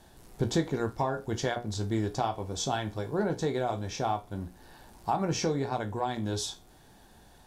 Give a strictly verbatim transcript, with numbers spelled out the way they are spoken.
particular part, which happens to be the top of a sign plate. We're going to take it out in the shop, and I'm going to show you how to grind this